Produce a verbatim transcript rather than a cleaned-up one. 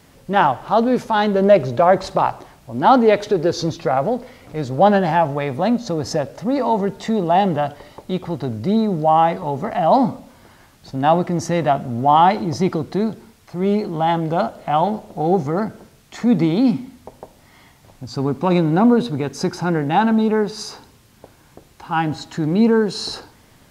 Now, how do we find the next dark spot? Well, now the extra distance traveled is one and a half wavelengths, so we set three over two lambda equal to dy over L. So now we can say that y is equal to three lambda L over two d. And so we plug in the numbers, we get six hundred nanometers times two meters